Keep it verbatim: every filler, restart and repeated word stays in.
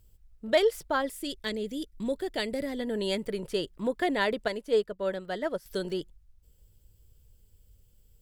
Bells palsy అనేది ముఖ కండరాలను నియంత్రించే ముఖ నాడి పనిచేయకపోవడం వల్ల వస్తుంది.